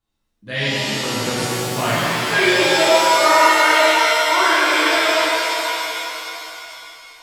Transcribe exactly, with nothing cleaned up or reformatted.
They will just fight.